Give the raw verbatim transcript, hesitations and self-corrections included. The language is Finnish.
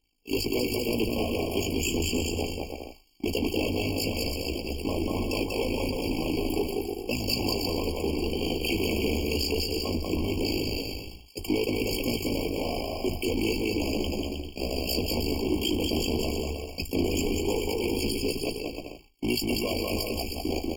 Ja se käytetään radikaalia kysymyssuunnitelta, mitä mitään näin maailman taitavana on maailman vähän samalla tavalla kuin kirjailijan esseessä Antti että meidän meidän aikaa yhtiä miettimään sen takia yksilöisen sanalla, että myös olisi koulutuksellisesti, että mistä sairaasta me